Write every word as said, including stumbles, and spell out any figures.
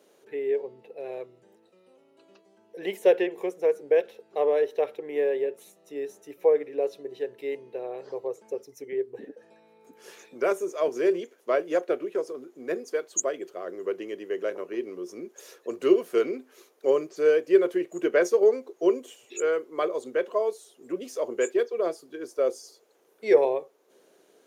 und ähm, liege seitdem größtenteils im Bett, aber ich dachte mir jetzt, die, die Folge, die lasse ich mir nicht entgehen, da noch was dazu zu geben. Das ist auch sehr lieb, weil ihr habt da durchaus nennenswert zu beigetragen über Dinge, die wir gleich noch reden müssen und dürfen. Und äh, dir natürlich gute Besserung und äh, mal aus dem Bett raus. Du liegst auch im Bett jetzt oder hast, ist das... Ja.